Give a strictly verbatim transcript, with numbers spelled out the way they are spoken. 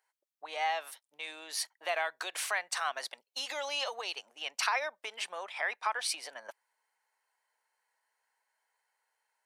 We have news that our good friend Tom has been eagerly awaiting the entire binge mode Harry Potter season and the